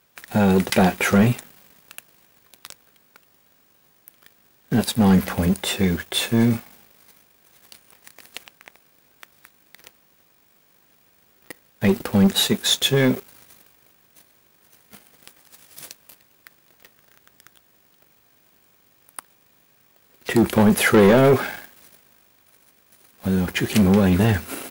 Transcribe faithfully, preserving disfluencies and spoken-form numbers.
uh, the battery. That's nine point two two. eight point six two. two point three oh. Well, they're chucking away now.